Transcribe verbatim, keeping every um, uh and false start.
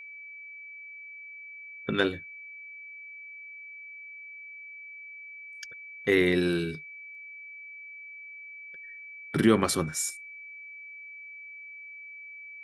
Ándale. El río Amazonas.